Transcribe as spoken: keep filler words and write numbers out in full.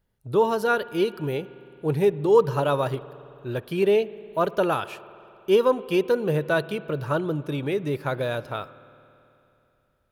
दो हजार एक में, उन्हें दो धारावाहिक, लकीरें और तलाश एवं केतन मेहता की प्रधान मंत्री में देखा गया था।